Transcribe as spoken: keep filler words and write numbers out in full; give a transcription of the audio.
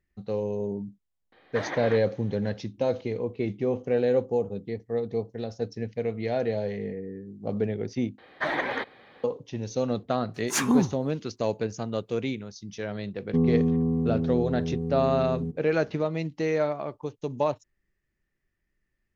per stare appunto in una città che, ok, ti offre l'aeroporto, ti offre, ti offre la stazione ferroviaria e va bene così. Ce ne sono tante. In questo momento stavo pensando a Torino, sinceramente, perché la trovo una città relativamente a, a costo basso.